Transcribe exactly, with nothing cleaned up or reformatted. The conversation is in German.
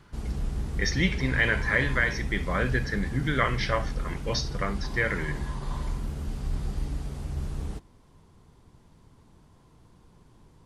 Es liegt in einer teilweise bewaldeten Hügellandschaft am Ostrand der Rhön.